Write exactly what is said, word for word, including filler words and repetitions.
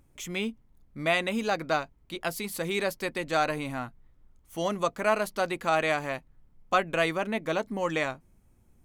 ਕਸ਼ਮੀ, ਮੈਂ ਨਹੀਂ ਲੱਗਦਾ ਕਿ ਅਸੀਂ ਸਹੀ ਰਸਤੇ 'ਤੇ ਜਾ ਰਹੇ ਹਾਂ। ਫੋਨ ਵੱਖਰਾ ਰਸਤਾ ਦਿਖਾ ਰਿਹਾ ਹੈ ਪਰ ਡਰਾਈਵਰ ਨੇ ਗ਼ਲਤ ਮੋੜ ਲਿਆ।